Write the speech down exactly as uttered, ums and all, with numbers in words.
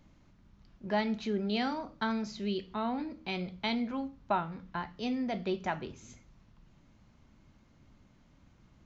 Gan Choo Neo, Ang Swee Aun and Andrew Phang are in the database